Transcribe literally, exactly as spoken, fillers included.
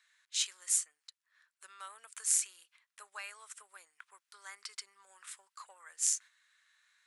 She listened. The moan of the sea, the wail of the wind were blended in mournful chorus.